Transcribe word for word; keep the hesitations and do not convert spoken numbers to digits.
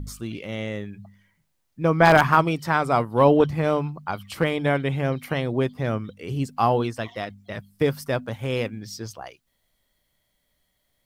and no matter how many times I've rolled with him, I've trained under him, trained with him, he's always like that that fifth step ahead, and it's just like